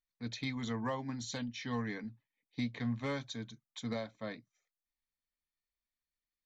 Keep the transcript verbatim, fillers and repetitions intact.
that he was a Roman centurion, he converted to their faith.